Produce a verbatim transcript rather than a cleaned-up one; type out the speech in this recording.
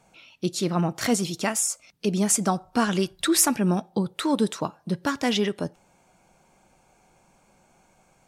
et qui est vraiment très efficace, eh bien c'est d'en parler tout simplement autour de toi, de partager le podcast.